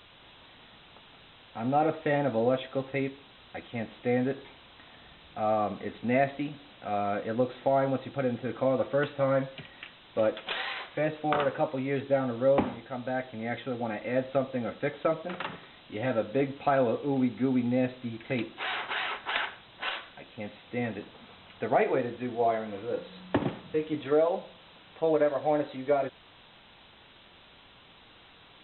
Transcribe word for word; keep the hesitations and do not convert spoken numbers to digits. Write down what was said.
I'm not a fan of electrical tape. I can't stand it. Um, it's nasty. Uh, it looks fine once you put it into the car the first time, but fast forward a couple years down the road and you come back and you actually want to add something or fix something, you have a big pile of ooey gooey nasty tape. I can't stand it. The right way to do wiring is this. Take your drill, pull whatever harness you got